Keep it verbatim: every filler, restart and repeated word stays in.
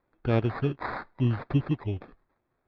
Dataset is difficult.